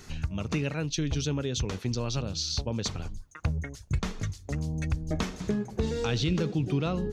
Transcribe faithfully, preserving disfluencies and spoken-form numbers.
Martí Garrancho i Josep Maria Soler. Fins aleshores, bon vespre. Agenda cultural